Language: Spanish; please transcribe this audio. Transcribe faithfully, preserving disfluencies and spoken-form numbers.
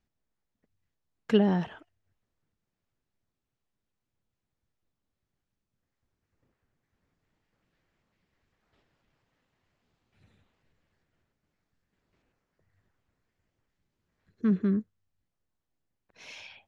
Claro. Ujú.